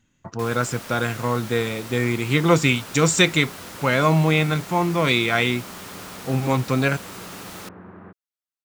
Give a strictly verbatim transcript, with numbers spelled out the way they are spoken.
poder aceptar el rol de, de dirigirlos, y yo sé que puedo muy en el fondo y hay un montón de